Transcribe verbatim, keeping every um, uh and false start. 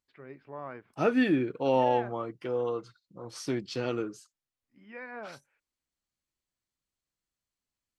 Straits live. Have you? Oh yeah. My god, I'm so jealous. Yeah.